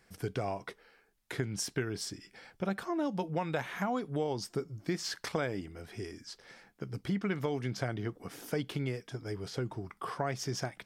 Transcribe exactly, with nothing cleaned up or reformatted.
the dark conspiracy. But I can't help but wonder how it was that this claim of his, that the people involved in Sandy Hook were faking it, that they were so-called crisis actors,